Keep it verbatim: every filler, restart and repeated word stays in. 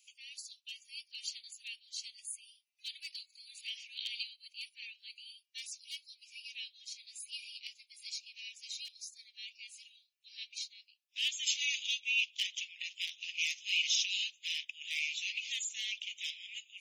در صحبت‌های کارشناس روانشناسی خانم دکتر زهرا علی‌آبادی فراهانی مسئول کمیته روانشناسی هیئت پزشکی ورزشی استان مرکزی رو با هم میشنویم. ورزش‌های آبی در جمله فعالیت‌های شاد و پرهیجانی هستند که تمام